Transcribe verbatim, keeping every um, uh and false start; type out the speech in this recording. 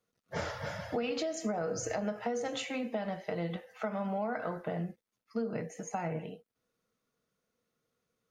Wages rose, and the peasantry benefited from a more open, fluid society.